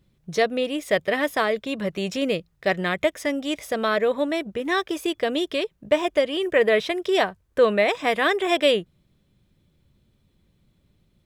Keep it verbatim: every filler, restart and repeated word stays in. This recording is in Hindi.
जब मेरी सत्रह साल की भतीजी ने कर्नाटक संगीत समारोह में बिना किसी कमी के बेहतरीन प्रदर्शन किया तो मैं हैरान रह गई।